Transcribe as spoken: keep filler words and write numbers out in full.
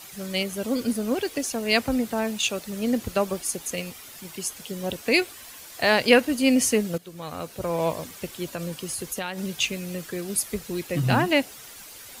в неї зануритися, але я пам'ятаю, що от мені не подобався цей якийсь такий наратив. Я тоді не сильно думала про такі там якісь соціальні чинники, успіху і так uh-huh. далі.